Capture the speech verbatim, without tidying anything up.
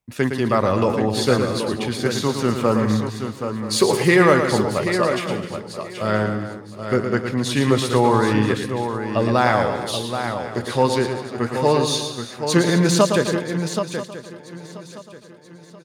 thinking about it a lot more since, which is this sort of um, sort of hero complex, actually, um, that the consumer story allows, because it because so in the subject in the subject.